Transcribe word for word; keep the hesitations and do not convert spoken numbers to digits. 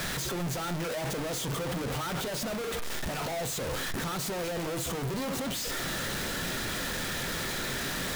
What's going on here at the WrestleCopia Podcast Network, and I'm also constantly adding old school video clips